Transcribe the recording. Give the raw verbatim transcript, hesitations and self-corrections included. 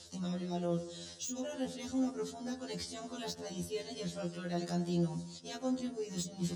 tenga mayor valor. Su obra refleja una profunda conexión con las tradiciones y el folclore alcantino y ha contribuido significativamente